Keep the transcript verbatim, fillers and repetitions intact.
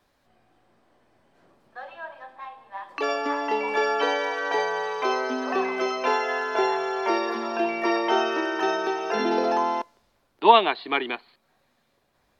ドアが閉まります。